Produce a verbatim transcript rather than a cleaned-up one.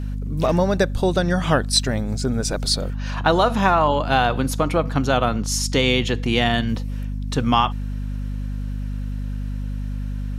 A moment that pulled on your heartstrings in this episode. I love how uh, when SpongeBob comes out on stage at the end to mop